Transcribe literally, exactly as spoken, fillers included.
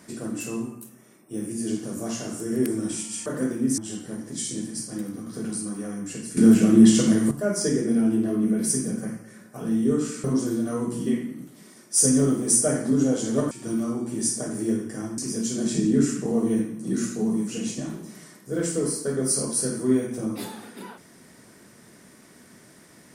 I kończą. Ja widzę, że ta wasza wyrywność akademicka, że praktycznie ty z panią doktor rozmawiałem przed chwilą, że oni jeszcze mają wakacje generalnie na uniwersytetach, ale już dążność do nauki seniorów jest tak duża, że rok do nauki jest tak wielka i zaczyna się już w połowie, już w połowie września. Zresztą z tego, co obserwuję, to